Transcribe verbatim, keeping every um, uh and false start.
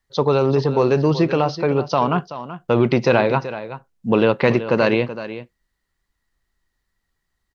बच्चों को जल्दी से बोल दे, दूसरी क्लास का भी बच्चा हो ना तो भी टीचर आएगा, बोलेगा क्या दिक्कत आ रही है।